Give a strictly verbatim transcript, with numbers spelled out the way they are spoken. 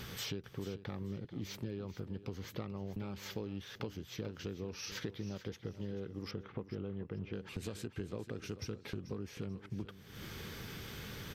Wsie, które tam istnieją, pewnie pozostaną na swoich pozycjach. Grzegorz Schetyna też pewnie gruszek w popiele nie będzie zasypywał, także przed Borysem Budką